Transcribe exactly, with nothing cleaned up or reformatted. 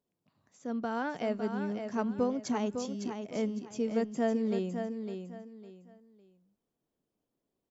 Sembawang Avenue, Kampong Chai Chee, and Tiverton Lane.